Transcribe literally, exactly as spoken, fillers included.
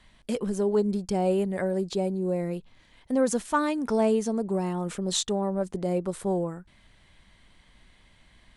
It was a windy day in early January, and there was a fine glaze on the ground from the storm of the day before.